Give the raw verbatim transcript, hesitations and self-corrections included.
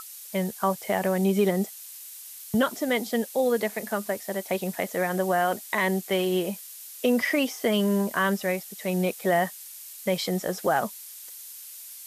in Aotearoa, New Zealand. Not to mention all the different conflicts that are taking place around the world and the increasing arms race between nuclear nations as well.